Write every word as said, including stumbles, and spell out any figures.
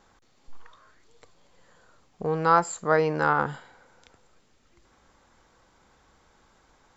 у нас война